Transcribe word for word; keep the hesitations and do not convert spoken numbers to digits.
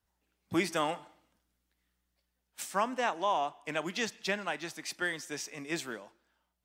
Please don't. From that law, and we just, Jen and I just experienced this in Israel.